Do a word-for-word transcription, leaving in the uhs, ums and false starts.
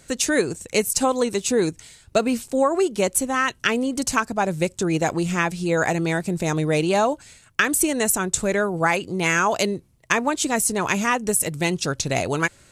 The truth. It's totally the truth. But before we get to that, I need to talk about a victory that we have here at American Family Radio. I'm seeing this on Twitter right now, and I want you guys to know I had this adventure today. When my